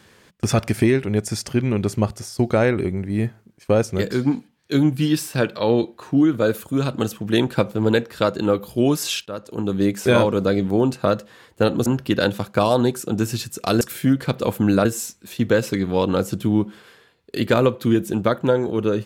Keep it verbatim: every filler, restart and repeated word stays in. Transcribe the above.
das hat gefehlt und jetzt ist drin und das macht es so geil irgendwie. Ich weiß nicht. Ja, irg- irgendwie ist es halt auch cool, weil früher hat man das Problem gehabt, wenn man nicht gerade in einer Großstadt unterwegs war ja. oder da gewohnt hat, dann hat man geht einfach gar nichts und das ist jetzt alles Gefühl gehabt auf dem Land ist viel besser geworden. Also du, egal ob du jetzt in Backnang oder